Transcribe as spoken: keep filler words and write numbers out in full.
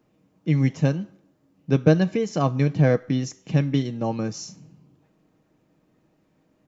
In return, the benefits of new therapies can be enormous.